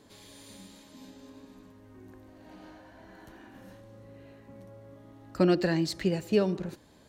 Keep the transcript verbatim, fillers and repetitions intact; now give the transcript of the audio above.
Con otra inspiración profunda.